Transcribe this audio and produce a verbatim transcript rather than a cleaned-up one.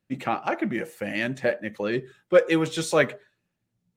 be, I could be a fan technically, but it was just like,